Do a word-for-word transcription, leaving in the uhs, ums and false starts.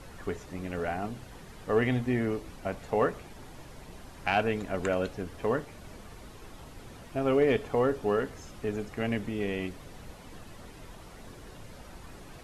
twisting it around. But we're going to do a torque, adding a relative torque. Now the way a torque works is it's going to be a